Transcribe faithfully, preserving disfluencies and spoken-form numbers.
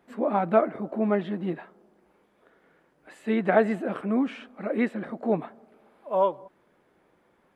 وأعضاء الحكومة الجديدة. السيد عزيز أخنوش رئيس الحكومة.